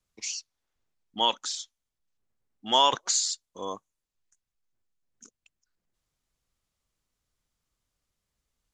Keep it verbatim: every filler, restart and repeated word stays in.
ماركس. ماركس اه